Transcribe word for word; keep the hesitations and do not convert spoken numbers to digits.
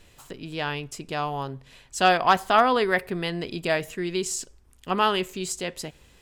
that you're going to go on. So I thoroughly recommend that you go through this. I'm only a few steps